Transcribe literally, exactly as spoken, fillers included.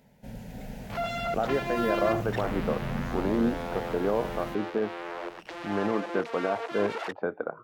L'àvia feia arròs de quasi tot: conill, rosselló, salsitxes, menuts del pollastre, etcètera.